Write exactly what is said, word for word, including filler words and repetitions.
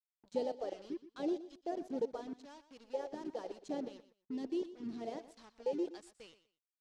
जलपर्णी आणि इतर झुडपांच्या हिरव्यागार गालिच्याने नदी उन्हाळ्यात झाकलेली असते.